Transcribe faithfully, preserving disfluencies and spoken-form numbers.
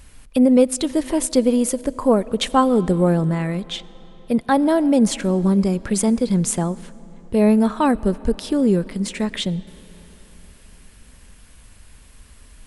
In the midst of the festivities of the court which followed the royal marriage, an unknown minstrel one day presented himself, bearing a harp of peculiar construction.